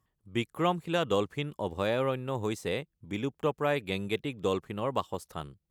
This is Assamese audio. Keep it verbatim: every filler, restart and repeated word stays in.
বিক্ৰমশিলা ডলফিন অভয়াৰণ্য হৈছে বিলুপ্তপ্ৰায় গেংগেটিক ডলফিনৰ বাসস্থান।